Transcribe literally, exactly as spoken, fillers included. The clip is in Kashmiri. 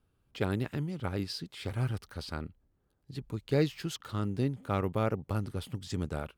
چانہِ امہِ رایہ سۭتۍ شرارت کھسان ز بہٕ کیٛاز چھس خاندٲنۍ کارٕبار بنٛد گژھنک ذمہٕ دار۔